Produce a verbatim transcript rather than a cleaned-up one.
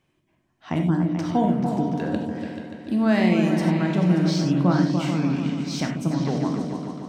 还蛮痛苦的，因为从来就没有习惯去想这么多嘛。